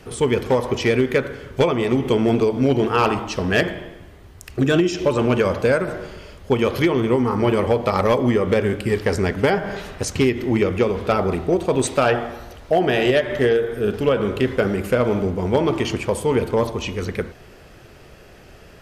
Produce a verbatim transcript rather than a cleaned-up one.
a szovjet harckocsi erőket valamilyen úton módon állítsa meg, ugyanis az a magyar terv, hogy a trianoni román-magyar határa újabb erők érkeznek be, ez két újabb gyalogtábori póthadosztály, amelyek e, tulajdonképpen még felvonulóban vannak, és hogyha a szovjet harckocsik ezeket